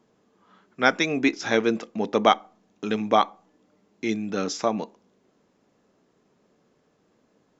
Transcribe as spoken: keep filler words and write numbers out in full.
Nothing beats having Murtabak Lembu in the summer.